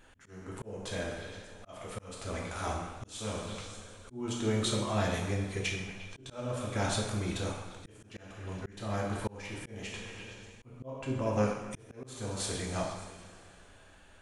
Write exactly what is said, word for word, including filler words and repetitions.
during before ten, after first telling Anne, the servant, who was doing some ironing in the kitchen, to turn off the gas at the meter if the gentlewoman retired before she finished, but not to bother if they were still sitting up.